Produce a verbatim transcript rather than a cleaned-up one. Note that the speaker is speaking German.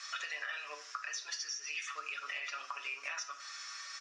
Ich hatte den Eindruck, als müsste sie sich vor ihren älteren Kollegen erst noch